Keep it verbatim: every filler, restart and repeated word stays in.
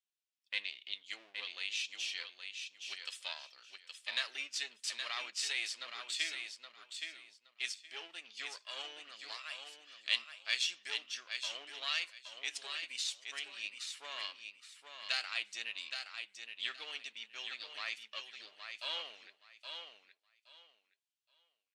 and in your relationship with the Father. And that leads into what I would say is number two, is building your own life. And as you build your own life, it's going to be springing from that identity. You're going to be building a life of your own